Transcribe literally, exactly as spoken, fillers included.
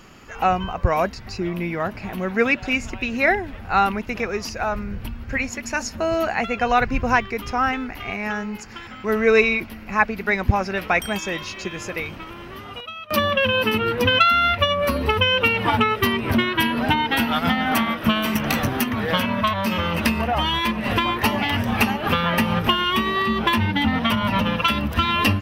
um, abroad to New York, and we're really pleased to be here. Um, we think it was um, pretty successful. I think a lot of people had good time, and we're really happy to bring a positive bike message to the city.